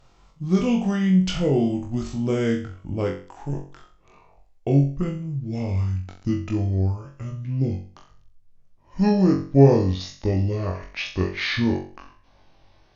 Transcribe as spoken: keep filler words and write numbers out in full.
Little green toad with leg like crook, open wide the door and look. Who it was the latch that shook?